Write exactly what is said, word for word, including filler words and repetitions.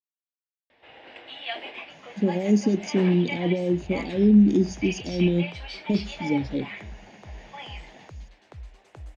Voraussetzungen, aber vor allem ist es eine Kopfsache.